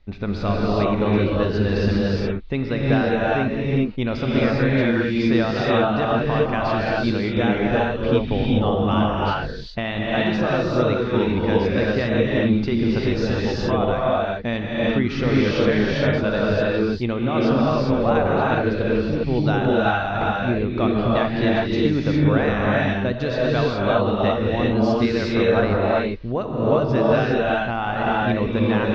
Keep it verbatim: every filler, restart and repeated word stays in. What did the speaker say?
himself the way he built his business and things like that. I think, you know, something I heard you say on a different podcast is, you know, your dad built people all matters. And I just thought it was really cool because, again, you've taken such a simple product and pre-show your shares that it was, you know, not so much the ladders, but it was the people that, uh, you know, got connected to the brand that just fell in love with it and wanted to stay there for life. What was it that, uh, you know, the natural